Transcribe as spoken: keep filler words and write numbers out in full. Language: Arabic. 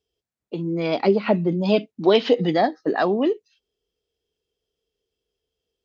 إن أي حد إن هي وافق بده في الأول